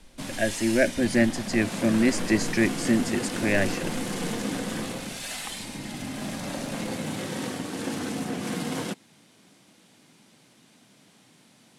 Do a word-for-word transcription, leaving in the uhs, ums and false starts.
as the representative from this district since its creation.